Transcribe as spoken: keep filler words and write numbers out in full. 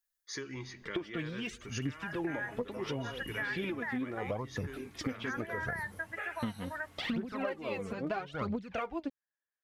То, что есть, довести до ума. Потом уже усиливать или, наоборот, смягчать наказание. Угу. Будем надеяться, да, что будет работать.